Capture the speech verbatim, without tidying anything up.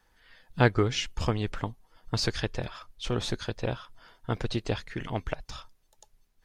À gauche, premier plan, un secrétaire, sur le secrétaire, un petit Hercule en plâtre.